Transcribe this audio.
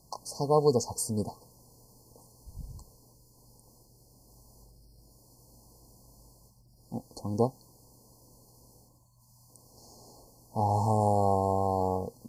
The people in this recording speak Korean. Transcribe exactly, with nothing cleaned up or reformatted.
사과보다 작습니다. 어, 정답? 아,